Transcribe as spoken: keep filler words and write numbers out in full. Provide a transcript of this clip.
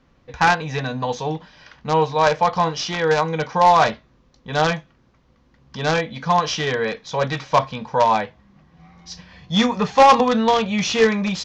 panties in a nozzle, and I was like, if I can't shear it, I'm gonna cry. You know? You know, you can't shear it, so I did fucking cry. You, the farmer wouldn't like you shearing these